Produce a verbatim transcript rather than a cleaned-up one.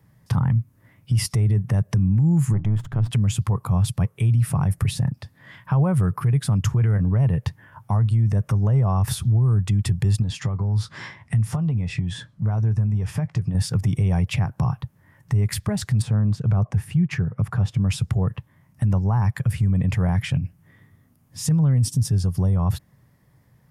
time, he stated that the move reduced customer support costs by eighty-five percent. However, critics on Twitter and Reddit argue that the layoffs were due to business struggles and funding issues rather than the effectiveness of the A I chatbot. They express concerns about the future of customer support and the lack of human interaction. Similar instances of layoffs